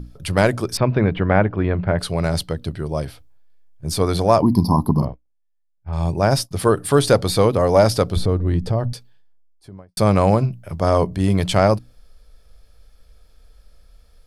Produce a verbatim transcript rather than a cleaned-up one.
dramatically, something that dramatically impacts one aspect of your life. And so there's a lot we can talk about. Uh, last, the fir- first episode, our last episode, we talked to my son Owen about being a child.